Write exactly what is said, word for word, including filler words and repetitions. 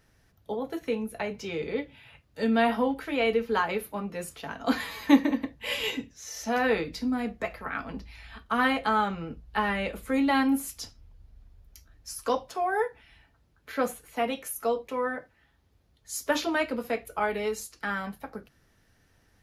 all the things I do in my whole creative life on this channel. So, to my background, I am a freelanced sculptor, prosthetic sculptor, special makeup effects artist, and fabric